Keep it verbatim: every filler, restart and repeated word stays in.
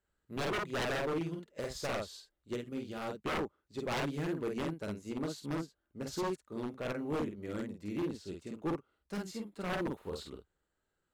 مےٚ لوٚگ یاداواری ہُند احساس ییٚلہِ مےٚ یاد پیوٚو زِ واریاہن ؤرین تنظیمس منز مےٚ سۭتۍ کٲم کرن وٲلۍ میٲنۍ دیرینہ سٲتھین کوٚر تنظیٖم ترٛاونُک فٲصلہٕ۔